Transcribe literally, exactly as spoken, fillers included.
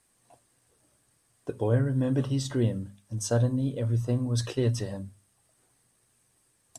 The boy remembered his dream, and suddenly everything was clear to him.